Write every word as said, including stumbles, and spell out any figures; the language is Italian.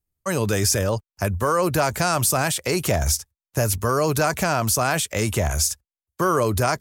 Memorial Day sale at burrow.com slash ACAST. That's burrow.com slash ACAST. burrow dot